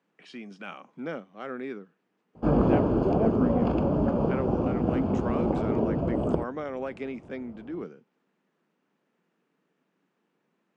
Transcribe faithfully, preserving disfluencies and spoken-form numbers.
vaccines now. No, I don't either. Never, never again. I don't, I don't like drugs. I don't like big pharma. I don't like anything to do with it.